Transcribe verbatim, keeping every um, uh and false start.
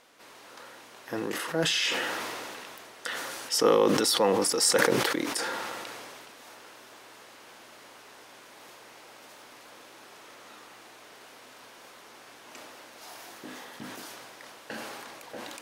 and refresh. So this one was the second tweet.